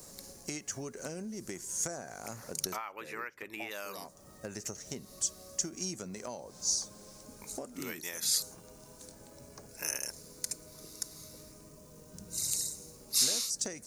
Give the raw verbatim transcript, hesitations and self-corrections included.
It would only be fair at this ah, well, you reckon he, um... up a little hint to even the odds. What do you think? Yes. Uh. Let's take